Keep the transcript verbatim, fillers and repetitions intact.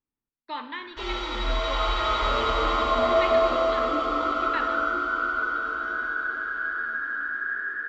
ก่อนหน้านี้ก็ยังเห็นทำตัวใครจะรู้ล่ะที่แบบนั้น